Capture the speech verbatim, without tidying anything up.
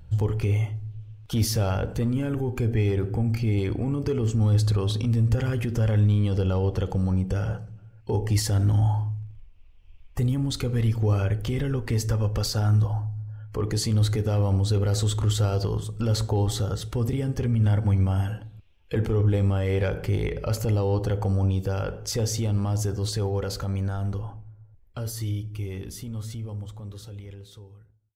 ¿Por qué? Quizá tenía algo que ver con que uno de los nuestros intentara ayudar al niño de la otra comunidad, o quizá no. Teníamos que averiguar qué era lo que estaba pasando, porque si nos quedábamos de brazos cruzados, las cosas podrían terminar muy mal. El problema era que hasta la otra comunidad se hacían más de doce horas caminando, así que si nos íbamos cuando saliera el sol.